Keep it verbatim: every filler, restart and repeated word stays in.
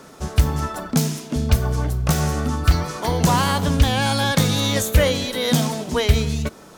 Oh, while the melody is fading away.